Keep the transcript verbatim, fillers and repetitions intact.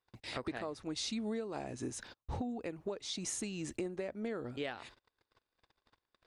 Okay. Because when she realizes who and what she sees in that mirror, yeah,